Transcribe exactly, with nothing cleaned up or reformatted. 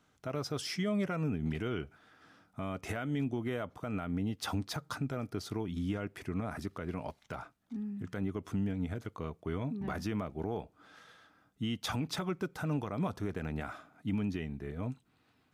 따라서 수용이라는 의미를 어, 대한민국에 아프간 난민이 정착한다는 뜻으로 이해할 필요는 아직까지는 없다. 음. 일단 이걸 분명히 해야 될 것 같고요. 네. 마지막으로 이 정착을 뜻하는 거라면 어떻게 되느냐 이 문제인데요.